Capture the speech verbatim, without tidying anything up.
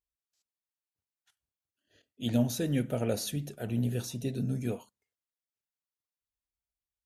Il enseigne par la suite à l'université de New York.